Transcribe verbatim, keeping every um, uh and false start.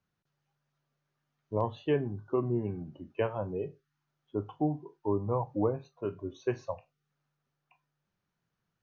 L'ancienne commune de Garamé se trouve au nord-ouest de Cessan.